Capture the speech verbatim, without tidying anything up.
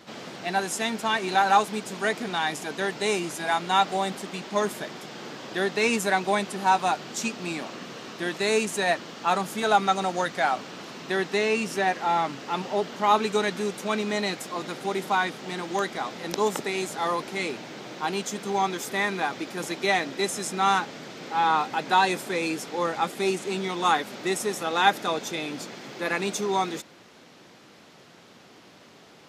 And at the same time, it allows me to recognize that there are days that I'm not going to be perfect. There are days that I'm going to have a cheat meal. There are days that I don't feel I'm not going to work out. There are days that um, I'm probably going to do twenty minutes of the forty-five minute workout. And those days are okay. I need you to understand that, because again, this is not uh, a diet phase or a phase in your life. This is a lifestyle change that I need you to understand.